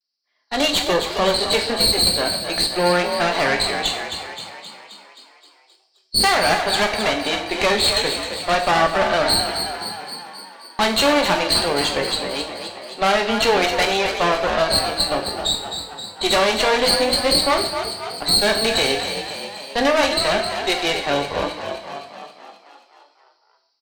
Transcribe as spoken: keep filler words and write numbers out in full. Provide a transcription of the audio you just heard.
And each book follows a different sister exploring her heritage. Sarah has recommended The Ghost Trip by Barbara Earl. I enjoy having stories read to me, and I have enjoyed many of Barbara Erskine's novels. Did I enjoy listening to this one? I certainly did. The narrator, Vivian Helbrook.